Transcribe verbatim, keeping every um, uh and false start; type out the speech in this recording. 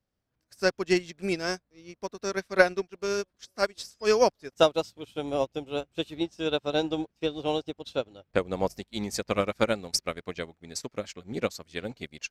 chce podzielić gminę i po to to referendum, żeby przedstawić swoją opcję. Cały czas słyszymy o tym, że przeciwnicy referendum twierdzą, że ono jest niepotrzebne. Pełnomocnik inicjatora referendum w sprawie podziału gminy Supraśl Mirosław Zielonkiewicz.